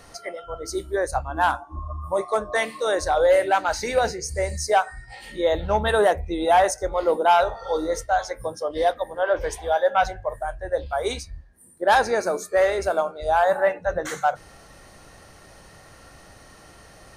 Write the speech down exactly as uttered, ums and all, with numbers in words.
en el municipio de Samaná. Muy contento de saber la masiva asistencia y el número de actividades que hemos logrado. Hoy esta se consolida como uno de los festivales más importantes del país. Gracias a ustedes, a la unidad de rentas del departamento.